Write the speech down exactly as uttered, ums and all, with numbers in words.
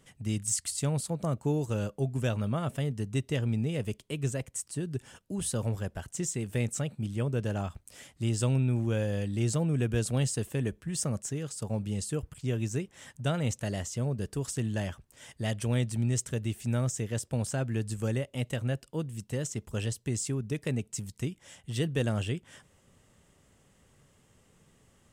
Des discussions sont en cours euh, au gouvernement afin de déterminer avec exactitude où seront répartis ces vingt-cinq millions de dollars. Les zones où, euh, les zones où le besoin se fait le plus sentir seront bien sûr priorisées dans l'installation de tours cellulaires. L'adjoint du ministre des Finances et responsable du volet Internet haute vitesse et projets spéciaux de connectivité, Gilles Bélanger,